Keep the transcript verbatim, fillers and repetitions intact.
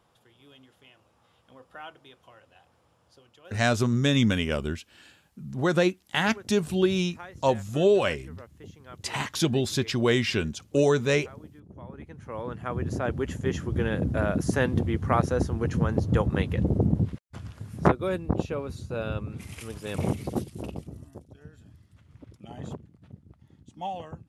for you and your family, and we're proud to be a part of that. So enjoy. It has many, many others where they actively avoid taxable situations, or they how we do quality control and how we decide which fish we're going to uh, send to be processed and which ones don't make it. So go ahead and show us um, some examples. There's a nice, smaller